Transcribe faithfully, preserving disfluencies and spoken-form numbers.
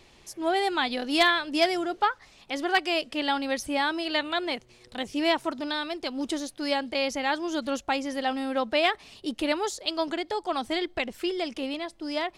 nueve de mayo, día, día de Europa. Es verdad que, que la Universidad Miguel Hernández recibe afortunadamente muchos estudiantes Erasmus de otros países de la Unión Europea y queremos en concreto conocer el perfil del que viene a estudiar